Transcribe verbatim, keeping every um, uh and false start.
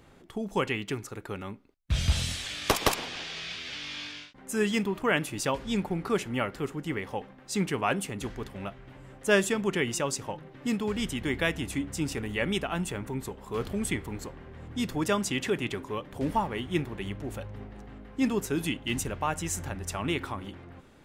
突破这一政策的可能。自印度突然取消印控克什米尔特殊地位后，性质完全就不同了。在宣布这一消息后，印度立即对该地区进行了严密的安全封锁和通讯封锁，意图将其彻底整合同化为印度的一部分。印度此举引起了巴基斯坦的强烈抗议。